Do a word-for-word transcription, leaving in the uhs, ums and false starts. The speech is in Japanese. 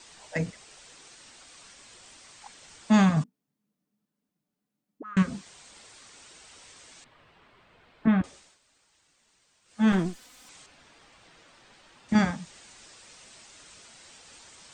はい。うん。うん。うん。うん。うん。